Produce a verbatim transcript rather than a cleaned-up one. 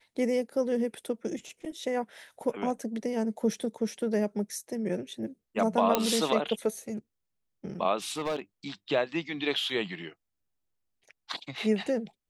Geriye kalıyor hep topu üç gün şey yap. ko- Tabii. Artık bir de yani koştur koştur da yapmak istemiyorum. Şimdi Ya zaten ben buraya bazısı şey var. kafasıyım. Hmm. Bazısı var ilk geldiği gün direkt suya giriyor. Girdim.